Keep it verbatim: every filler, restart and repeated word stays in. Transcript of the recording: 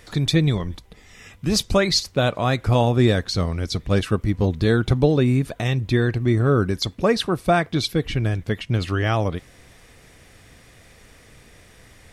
Continuum. This place that I call the X-Zone, it's a place where people dare to believe and dare to be heard. It's a place where fact is fiction and fiction is reality.